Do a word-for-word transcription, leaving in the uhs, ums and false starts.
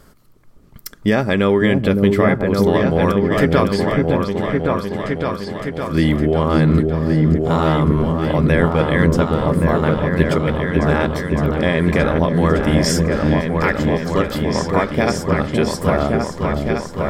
Yeah, I know we're going to yeah, definitely try and post a lot more. TikTok's the one um, on there, but Aaron's having a lot of fun. I hope to join in that and get a lot more of these actual clips from our podcast, not just uh,